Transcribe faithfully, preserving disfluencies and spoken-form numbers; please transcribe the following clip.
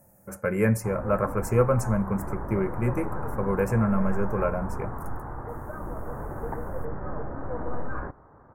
L'experiència, la reflexió i el pensament constructiu i crític afavoreixen una major tolerància.